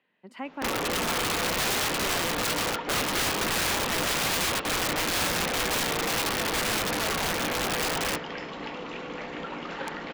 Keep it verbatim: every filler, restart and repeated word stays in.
Take my